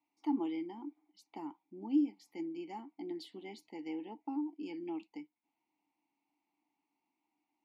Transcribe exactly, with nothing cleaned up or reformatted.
Esta morena está muy extendida en el sureste de Europa y el norte.